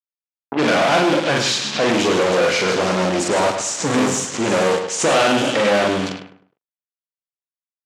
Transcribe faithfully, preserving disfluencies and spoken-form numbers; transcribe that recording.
you know, I'm, I, sh- I usually don't wear a shirt when I'm on these walks. It's, you know, sun and